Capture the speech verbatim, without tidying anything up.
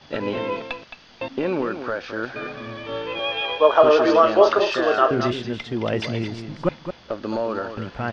and the inward pressure. Well, hello everyone, welcome to another edition of Two Wise News of the motor.